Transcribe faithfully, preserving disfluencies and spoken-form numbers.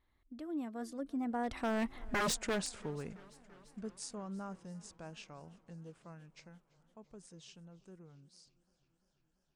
Dunya was looking about her distrustfully, but saw nothing special in the furniture or position of the rooms.